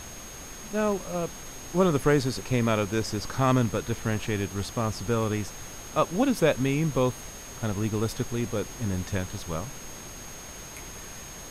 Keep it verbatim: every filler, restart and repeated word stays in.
Now, uh, one of the phrases that came out of this is common but differentiated responsibilities. Uh, what does that mean, both kind of legalistically but in intent as well?